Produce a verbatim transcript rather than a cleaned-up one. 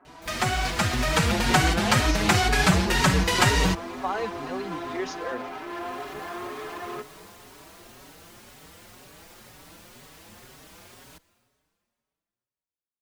Five million years to Earth.